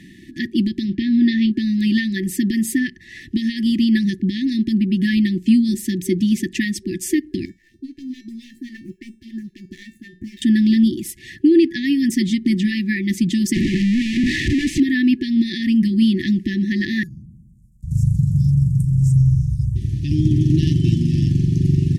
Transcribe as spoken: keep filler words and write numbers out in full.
at iba pang pangunahing pangangailangan sa bansa. Bahagi rin ng hakbang ang pagbibigay ng fuel subsidy sa transport sector upang mabawasan ang epekto ng pagtaas ng presyo ng langis. Ngunit ayon sa jeepney driver na si Joseph Rinmen, mas marami pang maaaring gawin ang pamahalaan.